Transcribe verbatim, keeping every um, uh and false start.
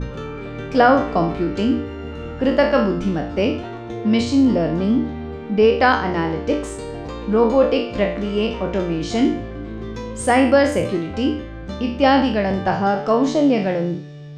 cloud computing, ಕೃತಕ ಬುದ್ಧಿಮತ್ತೆ, machine learning, data analytics, robotic ಪ್ರಕ್ರಿಯೆ ಆಟೋಮೇಷನ್, ಸೈಬರ್ ಸೆಕ್ಯುರಿಟಿ ಇತ್ಯಾದಿಗಳಂತಹ ಕೌಶಲ್ಯಗಳನ್ನು